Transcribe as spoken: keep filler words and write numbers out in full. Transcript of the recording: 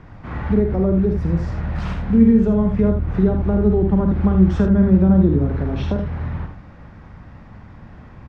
direkt alabilirsiniz. Büyüdüğü zaman fiyat, fiyatlarda da otomatikman yükselme meydana geliyor arkadaşlar.